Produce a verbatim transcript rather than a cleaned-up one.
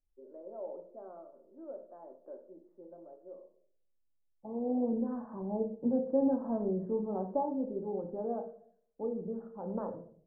没有像热带的地区那么热。哦，那还那真的很舒服了，三十几度，我觉得我已经很满